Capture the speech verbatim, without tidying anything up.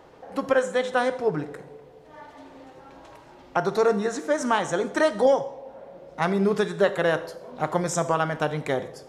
do presidente da República. A doutora Nilce fez mais, ela entregou a minuta de decreto à Comissão Parlamentar de Inquérito.